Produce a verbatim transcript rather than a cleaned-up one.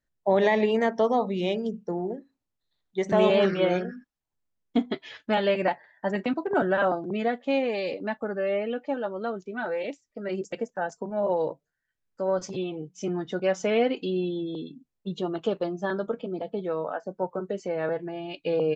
Hola Lina, ¿todo bien? ¿Y tú? Yo he estado muy Bien, bien. bien, me alegra. Hace tiempo que no hablaba. Mira que me acordé de lo que hablamos la última vez, que me dijiste que estabas como, como sin, sin mucho que hacer y, y yo me quedé pensando porque mira que yo hace poco empecé a verme